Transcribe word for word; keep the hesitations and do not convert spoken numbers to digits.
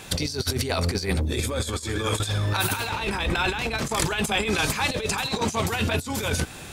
dieses Revier abgesehen. Ich weiß, was hier läuft. An alle Einheiten, Alleingang von Brand verhindern. Keine Beteiligung von Brand bei Zugriff.